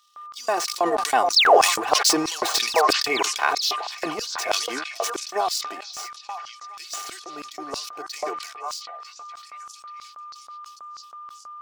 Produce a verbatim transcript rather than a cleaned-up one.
You ask Farmer Brown's boy who helps him most in his potato patch, and he'll tell you the grosbeaks. They certainly do love potato patch.